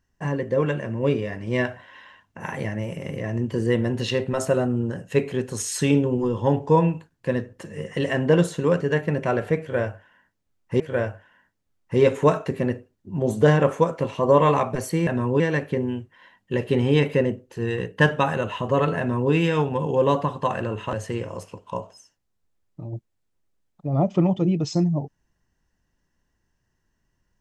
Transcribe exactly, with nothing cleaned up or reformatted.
أهل الدولة الأموية يعني هي، يعني يعني انت زي ما انت شايف مثلا فكرة الصين وهونج كونج، كانت الأندلس في الوقت ده كانت على فكرة، هي هي في وقت كانت مزدهرة في وقت الحضارة العباسية الأموية، لكن لكن هي كانت تتبع إلى الحضارة الأموية وم- ولا تخضع إلى العباسية أصلا خالص. اه، انا معاك في النقطه دي، بس انا